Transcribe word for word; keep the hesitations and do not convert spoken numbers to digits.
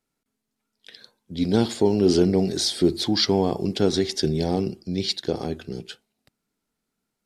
Die nachfolgende Sendung ist für Zuschauer unter sechzehn Jahren nicht geeignet.